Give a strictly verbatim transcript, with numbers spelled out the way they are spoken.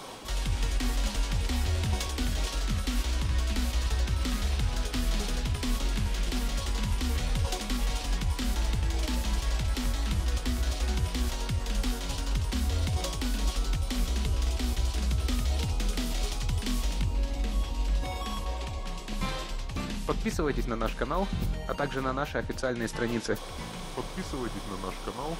Подписывайтесь на наш канал, а также на наши официальные страницы. Подписывайтесь на наш канал,